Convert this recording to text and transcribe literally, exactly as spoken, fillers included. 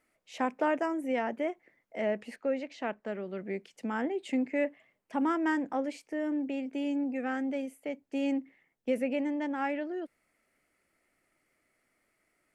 Şartlardan ziyade e, psikolojik şartlar olur büyük ihtimalle. Çünkü tamamen alıştığın, bildiğin, güvende hissettiğin gezegeninden ayrılıyorsun.